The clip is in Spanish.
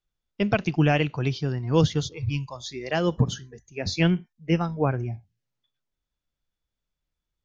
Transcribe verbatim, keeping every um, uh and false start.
En particular, el Colegio de Negocios es bien considerado por su investigación de vanguardia.